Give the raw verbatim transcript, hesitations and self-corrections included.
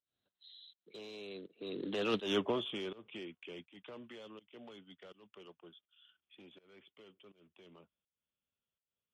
Eh, eh, de nota, yo considero que, que hay que cambiarlo, hay que modificarlo, pero pues sin ser experto en el tema.